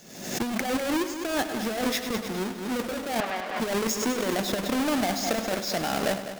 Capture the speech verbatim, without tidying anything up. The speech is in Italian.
Il gallerista Georges Coutu lo prepara di allestire la sua prima mostra personale.